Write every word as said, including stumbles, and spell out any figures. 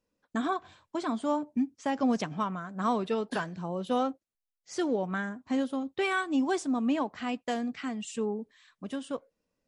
然后我想说嗯是在跟我讲话吗？然后我就转头我说是我吗？他就说对啊，你为什么没有开灯看书？我就说